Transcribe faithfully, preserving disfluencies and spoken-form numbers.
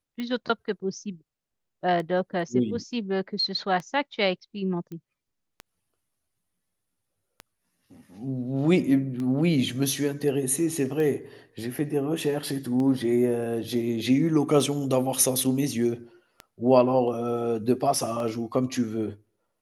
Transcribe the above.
plus au top que possible. Euh, donc, euh, c'est Oui. possible que ce soit ça que tu as expérimenté. Oui, euh, oui, je me suis intéressé, c'est vrai. J'ai fait des recherches et tout. J'ai euh, j'ai, j'ai eu l'occasion d'avoir ça sous mes yeux. Ou alors euh, de passage, ou comme tu veux.